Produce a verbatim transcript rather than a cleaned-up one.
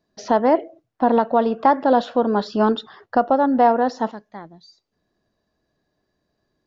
sever per la qualitat de les formacions que poden veure's afectades.